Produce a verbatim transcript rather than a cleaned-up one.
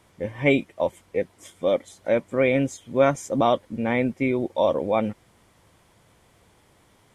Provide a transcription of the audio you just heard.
The height of its first appearance was about ninety or one.